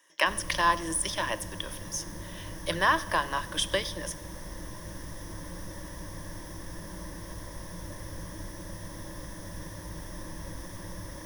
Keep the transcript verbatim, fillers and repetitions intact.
Ganz klar dieses Sicherheitsbedürfnis. Im Nachgang nach Gesprächen ist